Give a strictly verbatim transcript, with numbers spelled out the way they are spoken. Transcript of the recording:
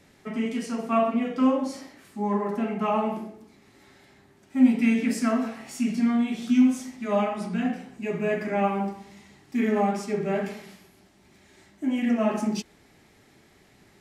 Take yourself up on your toes, forward and down. And you take yourself sitting on your heels, your arms back, your back round to relax your back. And you relax and